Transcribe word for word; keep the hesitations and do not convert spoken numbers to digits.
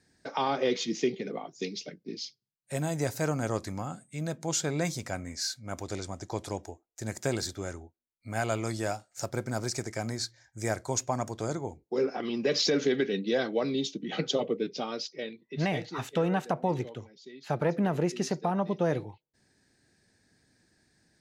are actually thinking about things like this. Ένα ενδιαφέρον ερώτημα είναι πώς ελέγχει κανείς με αποτελεσματικό τρόπο την εκτέλεση του έργου. Με άλλα λόγια, θα πρέπει να βρίσκεται κανείς διαρκώς πάνω από το έργο? Well, I mean, that's self-evident. Yeah, one needs to be on top of the task and it's ναι, αυτό είναι αυταπόδεικτο. Θα πρέπει να βρίσκεσαι πάνω από το έργο.